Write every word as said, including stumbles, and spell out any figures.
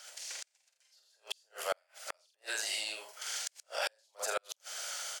se observa as veias de rio, material